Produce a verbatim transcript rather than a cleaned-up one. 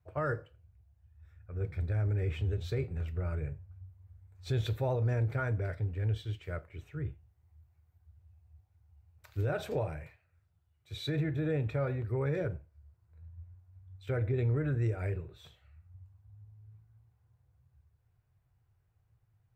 part of the contamination that Satan has brought in since the fall of mankind back in Genesis chapter three. That's why to sit here today and tell you, go ahead, start getting rid of the idols.